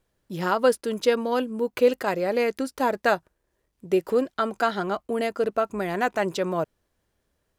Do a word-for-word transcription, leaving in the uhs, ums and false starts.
ह्या वस्तूंचें मोल मुखेल कार्यालयांतूच थारता, देखून आमकां हांगां उणें करपाक मेळना तांचें मोल.